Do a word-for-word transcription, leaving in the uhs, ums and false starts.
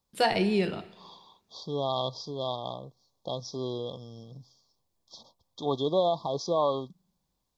在意了。是啊，是啊，但是嗯，我觉得还是要